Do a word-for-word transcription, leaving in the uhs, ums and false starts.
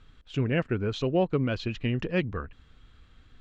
Soon after this, a welcome message came to Egbert.